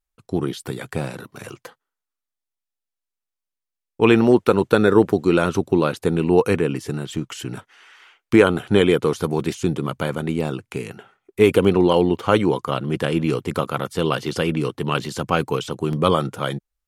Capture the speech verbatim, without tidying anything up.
kurista ja käärmeeltä. Olin muuttanut tänne Rupukylään sukulaisteni luo edellisenä syksynä, pian neljätoistavuotis syntymäpäiväni jälkeen, eikä minulla ollut hajuakaan, mitä idioottikakarat sellaisissa idioottimaisissa paikoissa kuin Ballantyne